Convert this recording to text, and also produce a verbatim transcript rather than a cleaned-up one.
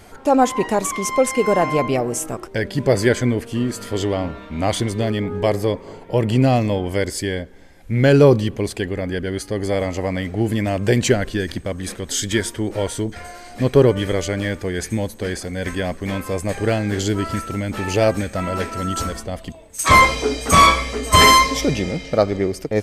Tomasz Piekarski z Polskiego Radia Białystok. Ekipa z Jasionówki stworzyła naszym zdaniem bardzo oryginalną wersję melodii Polskiego Radia Białystok, zaaranżowanej głównie na dęciaki, ekipa blisko trzydziestu osób. No to robi wrażenie, to jest moc, to jest energia płynąca z naturalnych, żywych instrumentów, żadne tam elektroniczne wstawki. Śledzimy Radio Białystok.